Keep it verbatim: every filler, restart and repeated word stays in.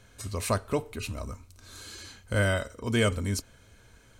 utav schackklockor som jag hade. Eh, och det är egentligen